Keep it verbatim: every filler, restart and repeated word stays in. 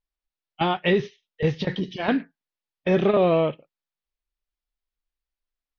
Ah, es, es Jackie Chan. Error.